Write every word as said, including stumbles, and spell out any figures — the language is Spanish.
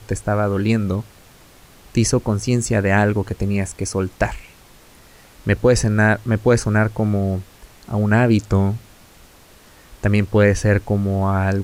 te estaba doliendo, te hizo conciencia de algo que tenías que soltar. Me puede sonar, me puede sonar como a un hábito, también puede ser como a